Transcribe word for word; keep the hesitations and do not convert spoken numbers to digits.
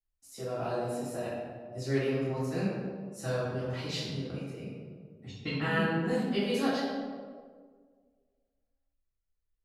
Still, uh, this is a is really important, so we are patiently waiting. And if you touch